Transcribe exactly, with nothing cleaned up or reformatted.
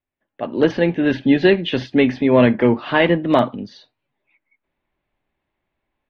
But listening to this music just makes me want to go hide in the mountains.